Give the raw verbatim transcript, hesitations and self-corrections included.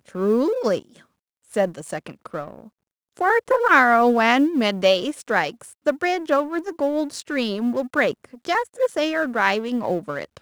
"Truly," said the second crow, "for tomorrow when midday strikes the bridge over the gold stream will break just as they are driving over it."